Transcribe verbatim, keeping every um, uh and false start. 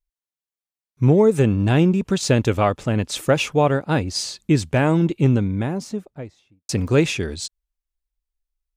More than ninety percent of our planet's freshwater ice is bound in the massive ice sheets and glaciers